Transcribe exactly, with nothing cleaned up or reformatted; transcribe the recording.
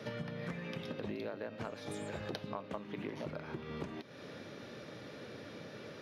Jadi kalian harus nonton videonya lah.